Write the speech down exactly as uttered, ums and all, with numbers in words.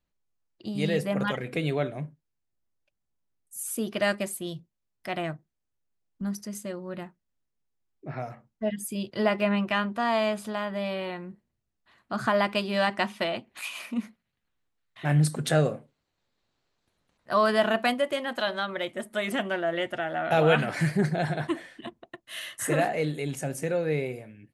Y él Y es de mar, puertorriqueño igual, ¿no? sí, creo que sí, creo, no estoy segura. Ajá. Pero sí, la que me encanta es la de Ojalá que llueva café. Ah, no he escuchado. O de repente tiene otro nombre y te estoy diciendo la letra, la Ah, bueno. verdad. ¿Será el, el salsero de,